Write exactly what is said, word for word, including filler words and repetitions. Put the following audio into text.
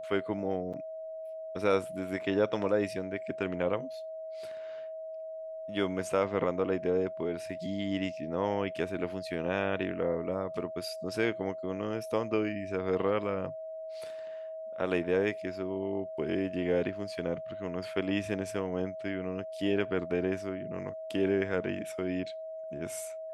Fue como, o sea, desde que ella tomó la decisión de que termináramos, yo me estaba aferrando a la idea de poder seguir y que no, y que hacerlo funcionar y bla, bla, bla, pero pues no sé, como que uno está hondo y se aferra a la, a la idea de que eso puede llegar y funcionar porque uno es feliz en ese momento y uno no quiere perder eso y uno no quiere dejar eso ir. Y es